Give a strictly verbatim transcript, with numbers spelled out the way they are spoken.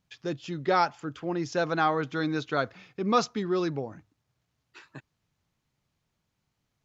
that you got for twenty-seven hours during this drive. It must be really boring.